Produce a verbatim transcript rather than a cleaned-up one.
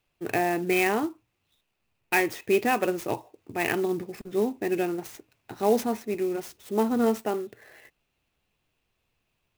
äh, mehr als später, aber das ist auch bei anderen Berufen so. Wenn du dann das raus hast, wie du das zu machen hast, dann